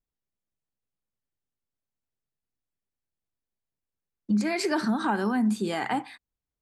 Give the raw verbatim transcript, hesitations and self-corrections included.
你这是个很好的问题，哎，